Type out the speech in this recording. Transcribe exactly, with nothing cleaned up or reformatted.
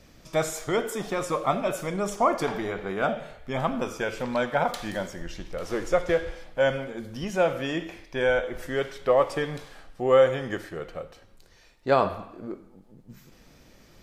Das hört sich ja so an, als wenn das heute wäre. Ja? Wir haben das ja schon mal gehabt, die ganze Geschichte. Also ich sag dir, ähm, dieser Weg, der führt dorthin, wo er hingeführt hat. Ja,